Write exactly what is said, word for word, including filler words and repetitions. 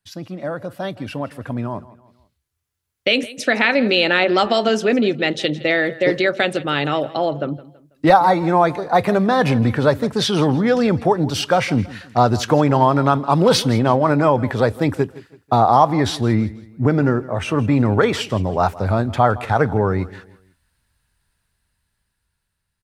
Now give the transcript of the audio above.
I was thinking, Erica, thank you so much for coming on. Thanks for having me. And I love all those women you've mentioned. They're, they're dear friends of mine, all, all of them. Yeah, I, you know, I, I can imagine, because I think this is a really important discussion uh, that's going on, and I'm, I'm listening. I want to know, because I think that uh, obviously women are, are sort of being erased on the left, the entire category